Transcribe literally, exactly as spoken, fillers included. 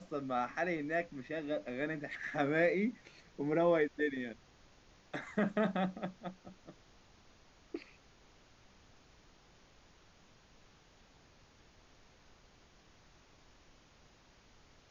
اصلا مع حالي هناك مشغل اغاني حماقي ومروق الدنيا.